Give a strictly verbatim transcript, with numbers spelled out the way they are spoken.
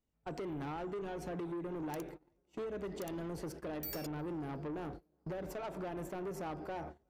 ਅਤੇ ਨਾਲ ਦੀ ਨਾਲ ਸਾਡੀ ਵੀਡੀਓ ਨੂੰ ਲਾਈਕ, शेयर और चैनल को सबसक्राइब करना भी ना भूलना। दरअसल अफगानिस्तान के साबका